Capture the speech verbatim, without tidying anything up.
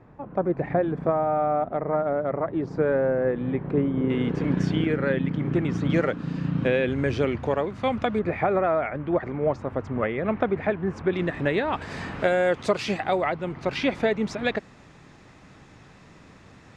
بطبيعة الحال فالرئيس اللي كيتم تسيير اللي كيمكن يسير المجال الكروي فبطبيعة الحال راه عنده واحد المواصفات معينة. بطبيعة الحال بالنسبة لنا حنايا الترشيح او عدم الترشيح فهذه مسألة